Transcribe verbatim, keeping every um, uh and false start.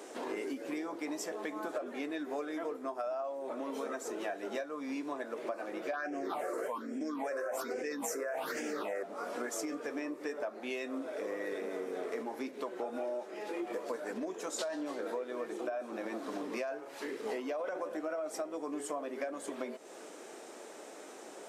Eh, y creo que en ese aspecto también el voleibol nos ha dado muy buenas señales. Ya lo vivimos en los Panamericanos, con muy buenas asistencias. Eh, recientemente también eh, hemos visto cómo después de muchos años el voleibol está en un evento mundial eh, y ahora continuar avanzando con un sudamericano sub veinte.